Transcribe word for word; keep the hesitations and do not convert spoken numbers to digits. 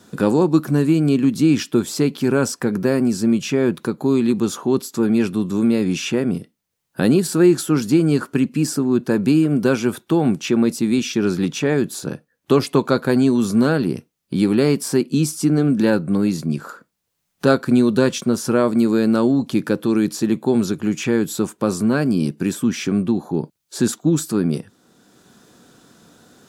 Таково обыкновение людей, что всякий раз, когда они замечают какое-либо сходство между двумя вещами, они в своих суждениях приписывают обеим даже в том, чем эти вещи различаются, то, что, как они узнали, является истинным для одной из них. Так, неудачно сравнивая науки, которые целиком заключаются в познании, присущем духу, с искусствами,